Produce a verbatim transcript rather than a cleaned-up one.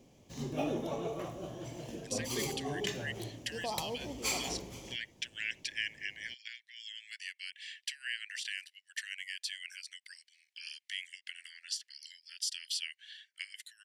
Same thing with Tori. Tori. Tori's a little bit less, like, direct, and, and he'll, he'll go along with you, but Tori understands what we're trying to get to and has no problem uh, being open and honest about all that stuff. So, uh, of course,